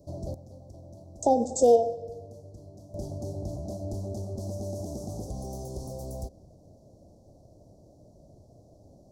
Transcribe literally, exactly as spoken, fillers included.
सज्जे,